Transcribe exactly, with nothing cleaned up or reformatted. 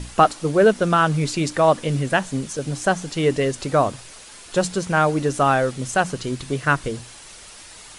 But the will of the man who sees God in his essence of necessity adheres to God, just as now we desire of necessity to be happy.